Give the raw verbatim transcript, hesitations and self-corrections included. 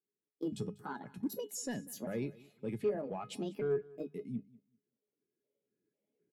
into the product, which makes sense, right? Like if you're a watchmaker, it, it, you,